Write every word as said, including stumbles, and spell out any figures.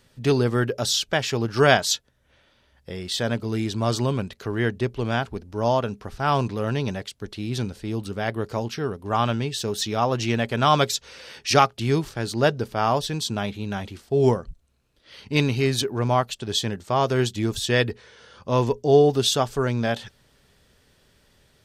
delivered a special address. A Senegalese Muslim and career diplomat with broad and profound learning and expertise in the fields of agriculture, agronomy, sociology, and economics, Jacques Diouf has led the F A O since nineteen ninety-four. In his remarks to the Synod Fathers, Diouf said, "Of all the suffering that